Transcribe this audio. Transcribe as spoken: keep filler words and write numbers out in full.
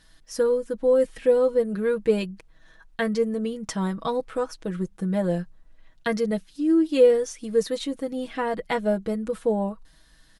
So the boy throve and grew big, and in the meantime all prospered with the miller, and in a few years he was richer than he had ever been before.